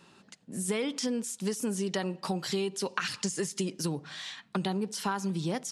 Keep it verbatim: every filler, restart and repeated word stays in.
seltenst wissen sie dann konkret so, ach, das ist die, so. Und dann gibt's Phasen wie jetzt,